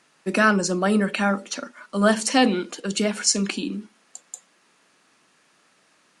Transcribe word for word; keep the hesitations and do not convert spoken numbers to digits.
began as a minor character, a lieutenant of Jefferson Keane.